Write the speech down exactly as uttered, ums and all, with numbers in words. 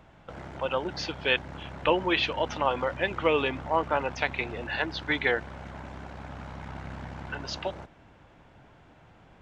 By the looks of it, Boomwhistle, Ottenheimer and Grolim are gone attacking and hence Grieger. And the spot